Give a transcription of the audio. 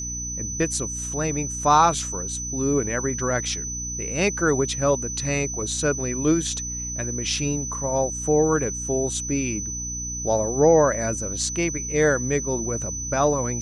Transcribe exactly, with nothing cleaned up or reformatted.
and bits of flaming phosphorus flew in every direction. The anchor which held the tank was suddenly loosed, and the machine crawled forward at full speed, while a roar as of escaping air mingled with a bellowing